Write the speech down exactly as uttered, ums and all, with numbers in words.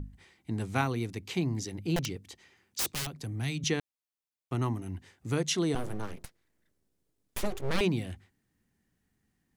in the Valley of the Kings in Egypt sparked a major phenomenon virtually overnight. Cult mania